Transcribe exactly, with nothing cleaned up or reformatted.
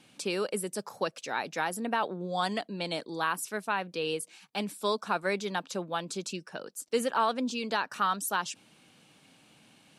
Two is it's a quick dry. Dries in about one minute, lasts for five days, and full coverage in up to one to two coats. Visit olive and june dot com slash